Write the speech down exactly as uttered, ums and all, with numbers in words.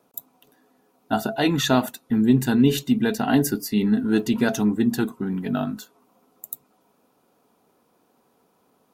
Nach der Eigenschaft, im Winter nicht die Blätter einzuziehen, wird die Gattung Wintergrün genannt.